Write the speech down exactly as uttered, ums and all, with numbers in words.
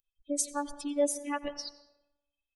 His first tedious habit.